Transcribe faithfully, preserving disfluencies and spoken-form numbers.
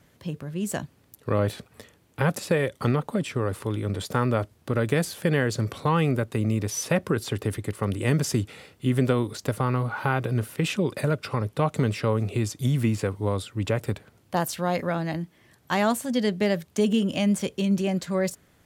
paper visa. Right. I have to say, I'm not quite sure I fully understand that, but I guess Finnair is implying that they need a separate certificate from the embassy, even though Stefano had an official electronic document showing his e-visa was rejected. That's right, Ronan. I also did a bit of digging into Indian tourists.